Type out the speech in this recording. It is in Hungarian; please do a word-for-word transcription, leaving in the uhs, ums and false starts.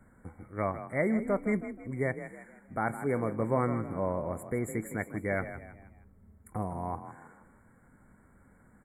eljutatni, ugye, bár folyamatban van a, a SpaceX-nek ugye a